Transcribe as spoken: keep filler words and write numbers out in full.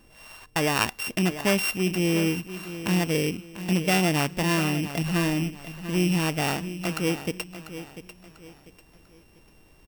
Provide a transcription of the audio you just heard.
a lot. And of course we do, I had a, an event at our band at home. We had a, a group that